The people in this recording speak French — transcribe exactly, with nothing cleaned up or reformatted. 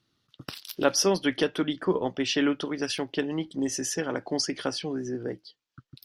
L'absence de catholicos empêchait l'autorisation canonique nécessaire à la consécration des évêques.